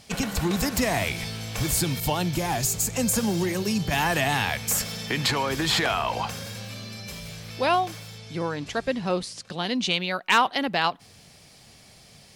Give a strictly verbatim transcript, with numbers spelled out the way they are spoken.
Make it through the day with some fun guests and some really bad ads. Enjoy the show. Well, your intrepid hosts, Glenn and Jamie, are out and about